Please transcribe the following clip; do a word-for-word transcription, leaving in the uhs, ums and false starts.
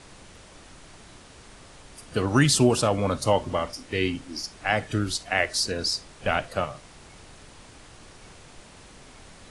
The resource I want to talk about today is actors access dot com.